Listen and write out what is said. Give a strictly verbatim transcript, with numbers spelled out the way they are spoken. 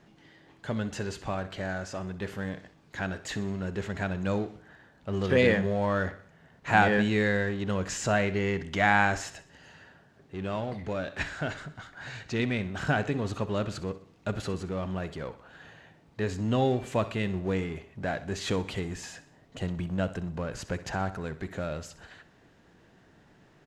coming to this podcast on a different kind of tune, a different kind of note, a little Fair. bit more happier, yeah. you know, excited, gassed, you know. But J-Mane, I think it was a couple episodes episodes ago, I'm like, yo, there's no fucking way that this showcase can be nothing but spectacular, because